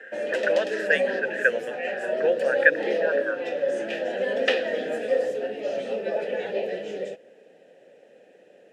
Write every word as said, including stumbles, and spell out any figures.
God thinks in Philemon, go back and warn her.